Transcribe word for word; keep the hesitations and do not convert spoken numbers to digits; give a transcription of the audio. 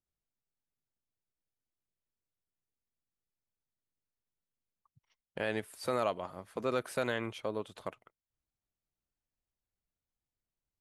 يعني في سنة رابعة فاضلك سنة يعني ان شاء الله تتخرج.